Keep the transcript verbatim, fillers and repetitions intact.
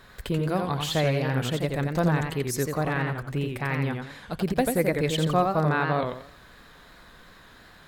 Kinga, a Selye János Egyetem tanárképző karának dékánja, akit beszélgetésünk alkalmával